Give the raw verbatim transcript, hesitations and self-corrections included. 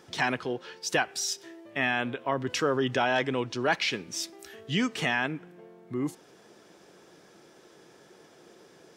mechanical steps and arbitrary diagonal directions. You can move